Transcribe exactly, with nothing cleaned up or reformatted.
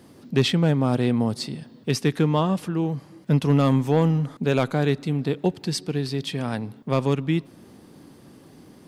deși mai mare emoție, este că mă aflu într-un amvon de la care timp de optsprezece ani v-a vorbit